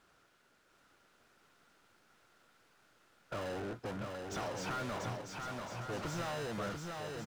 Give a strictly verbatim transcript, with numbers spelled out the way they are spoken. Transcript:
我们早餐哦，早餐哦，我不知道我们，我不知道我们